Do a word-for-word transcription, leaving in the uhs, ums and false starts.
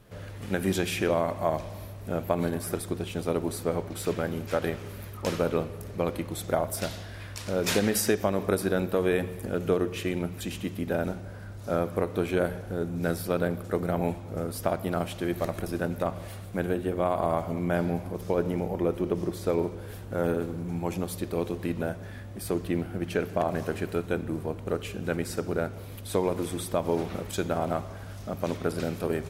nevyřešila a pan ministr skutečně za dobu svého působení tady odvedl velký kus práce. Demisi panu prezidentovi doručím příští týden, protože dnes vzhledem k programu státní návštěvy pana prezidenta Medveděva a mému odpolednímu odletu do Bruselu možnosti tohoto týdne jsou tím vyčerpány, takže to je ten důvod, proč demise bude v souladu s ústavou předána panu prezidentovi